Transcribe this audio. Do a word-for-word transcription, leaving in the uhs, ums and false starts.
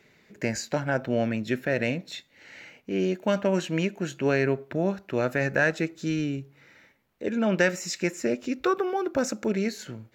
tenha se tornado um homem diferente. E quanto aos micos do aeroporto, a verdade é que ele não deve se esquecer que todo mundo passa por isso.